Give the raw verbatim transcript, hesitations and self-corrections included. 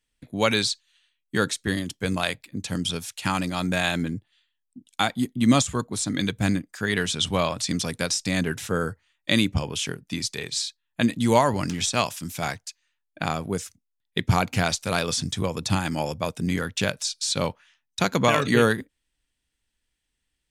What has your experience been like in terms of counting on them? And I, you, you must work with some independent creators as well. It seems like that's standard for any publisher these days. And you are one yourself, in fact, uh, with a podcast that I listen to all the time, all about the New York Jets. So talk about your...